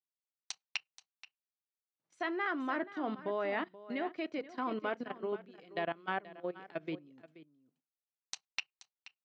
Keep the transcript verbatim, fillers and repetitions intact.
Sanam mar Tom Mboya ne oket e taon mar Nairobi e ndara mar Moi Avenue.